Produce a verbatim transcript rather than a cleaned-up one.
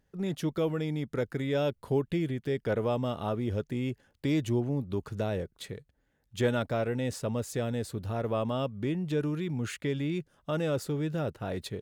ની ચૂકવણીની પ્રક્રિયા ખોટી રીતે કરવામાં આવી હતી તે જોવું દુઃખદાયક છે, જેના કારણે સમસ્યાને સુધારવામાં બિનજરૂરી મુશ્કેલી અને અસુવિધા થાય છે.